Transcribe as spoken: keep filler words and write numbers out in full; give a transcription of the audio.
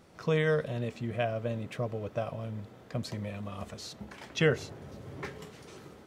clear, and if you have any trouble with that one, come see me in my office. Cheers.